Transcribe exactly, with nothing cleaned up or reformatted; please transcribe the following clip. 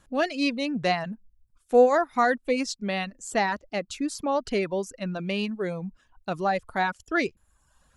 One evening, then, four hard-faced men sat at two small tables in the main room of Lifecraft three.